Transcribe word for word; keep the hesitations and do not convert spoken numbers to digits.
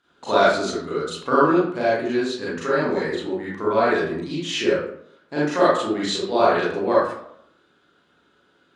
Classes of goods, permanent packages, and tramways will be provided in each ship, and trucks will be supplied at the wharf.